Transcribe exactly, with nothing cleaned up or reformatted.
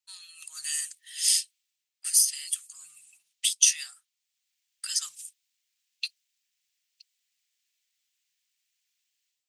그런 거는 글쎄 조금 비추야. 그래서